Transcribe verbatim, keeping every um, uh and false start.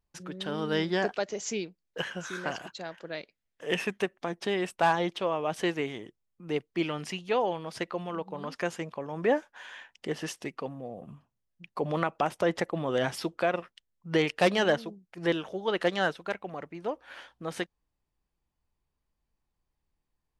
escuchado de ella? Tepache, sí. Sí, la he escuchado por ahí. Ese tepache está hecho a base de, de piloncillo, o no sé cómo lo Ujú. conozcas en Colombia, que es este como, como una pasta hecha como de azúcar, de caña de azúcar, Mm, del jugo de caña de azúcar como hervido. No sé